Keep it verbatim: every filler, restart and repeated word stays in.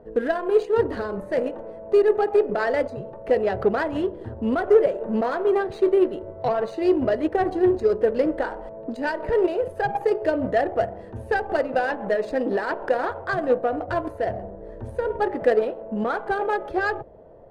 रामेश्वर धाम सहित तिरुपति बालाजी, कन्याकुमारी, मदुरई, मां मीनाक्षी देवी और श्री मल्लिकार्जुन ज्योतिर्लिंग का झारखंड में सबसे कम दर पर सपरिवार दर्शन लाभ का अनुपम अवसर। संपर्क करें मां कामाख्या